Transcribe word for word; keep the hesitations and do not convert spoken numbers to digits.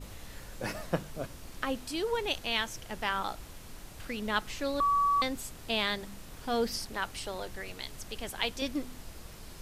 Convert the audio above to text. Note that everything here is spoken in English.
I do want to ask about prenuptial agreements and post-nuptial agreements, because I didn't